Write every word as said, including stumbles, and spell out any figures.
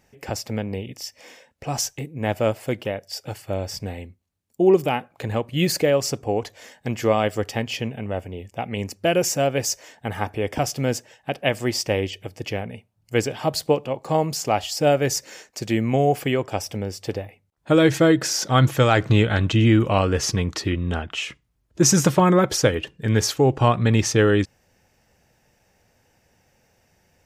customer needs. Plus, it never forgets a first name. All of that can help you scale support and drive retention and revenue. That means better service and happier customers at every stage of the journey. Visit HubSpot.com slash service to do more for your customers today. Hello folks, I'm Phil Agnew and you are listening to Nudge. This is the final episode in this four-part mini-series